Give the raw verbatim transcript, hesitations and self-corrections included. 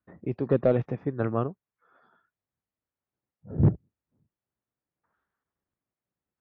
¿Y tú qué tal este fin de hermano?